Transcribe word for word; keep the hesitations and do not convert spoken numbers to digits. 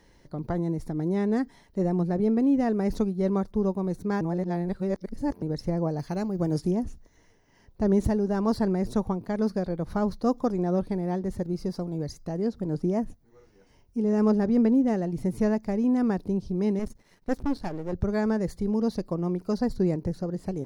acompañan esta mañana. Le damos la bienvenida al maestro Guillermo Arturo Gómez Manuel de la Universidad de Guadalajara. Muy buenos días. También saludamos al maestro Juan Carlos Guerrero Fausto, coordinador general de servicios universitarios. Buenos días. Muy buenos días. Y le damos la bienvenida a la licenciada Karina Martín Jiménez, responsable del programa de estímulos económicos a estudiantes sobresalientes.